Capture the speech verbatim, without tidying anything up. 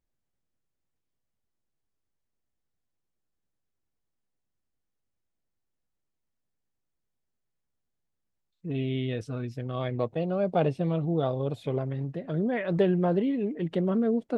Y eso dice, no, Mbappé no me parece mal jugador solamente. A mí me, del Madrid, el, el que más me gusta